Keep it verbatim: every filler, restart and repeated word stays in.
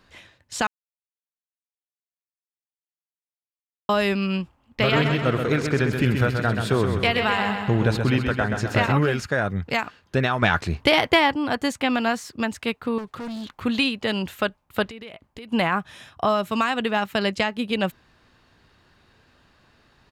Og øhm, da var jeg... du ikke, når du forelskede den film første gang, du så den? Ja, det var jeg. Uh, der skulle lige et par gange til, for ja, okay. Nu elsker jeg den. Ja. Den er jo mærkelig. Det er, det er den, og det skal man også, man skal kunne, kunne, kunne lide den for, for det, det, det, den er. Og for mig var det i hvert fald, at jeg gik ind og